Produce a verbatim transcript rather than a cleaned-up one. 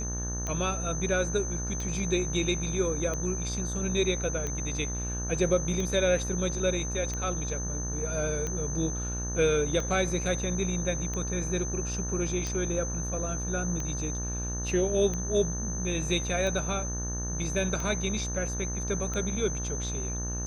Ama e, biraz da ürkütücü de gelebiliyor. Ya bu işin sonu nereye kadar gidecek? Acaba bilimsel araştırmacılara ihtiyaç kalmayacak mı? E, bu e, yapay zeka kendiliğinden hipotezleri kurup şu projeyi şöyle yapın falan filan mı diyecek? Ki o o e, zekaya daha bizden daha geniş perspektifte bakabiliyor birçok şeye.